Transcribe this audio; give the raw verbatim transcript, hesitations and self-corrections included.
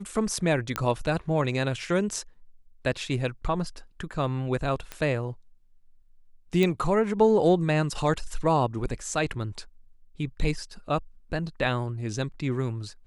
from Smerdukov that morning an assurance that she had promised to come without fail. The incorrigible old man's heart throbbed with excitement. He paced up and down his empty rooms,